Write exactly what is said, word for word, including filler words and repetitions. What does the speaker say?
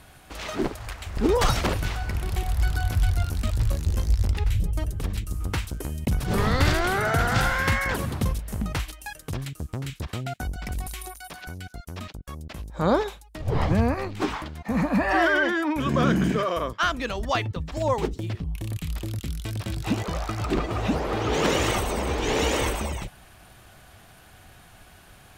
Huh? I'm gonna wipe the floor with you.